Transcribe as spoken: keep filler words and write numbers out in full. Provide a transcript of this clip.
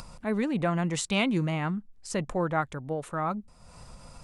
"I really don't understand you, ma'am," said poor Doctor Bullfrog.